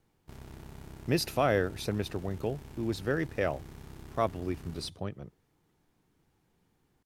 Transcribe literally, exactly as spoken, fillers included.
"Missed fire," said Mister Winkle, who was very pale, probably from disappointment.